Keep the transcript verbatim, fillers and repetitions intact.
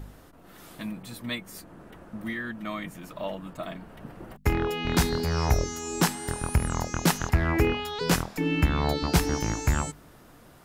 and just makes weird noises all the time.